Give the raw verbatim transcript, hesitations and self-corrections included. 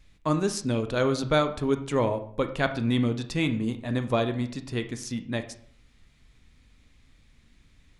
On this note, I was about to withdraw, but Captain Nemo detained me and invited me to take a seat next